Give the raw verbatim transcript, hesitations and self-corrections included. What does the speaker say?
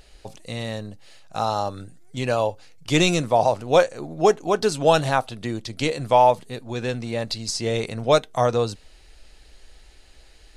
in, um, you know, getting involved. What what what does one have to do to get involved within the N T C A, and what are those